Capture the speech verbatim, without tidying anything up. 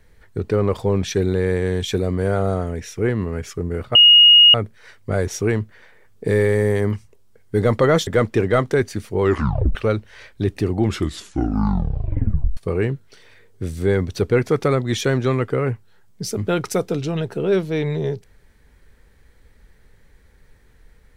יותר נכון של, של המאה ה-עשרים, המאה ה-עשרים ואחת, המאה ה-עשרים, וגם פגשתי, גם תרגמת את ספרו, בכלל לתרגום של ספרים, ותספר קצת על הפגישה עם ג'ון le Carré. נספר קצת על ג'ון le Carré, ועם...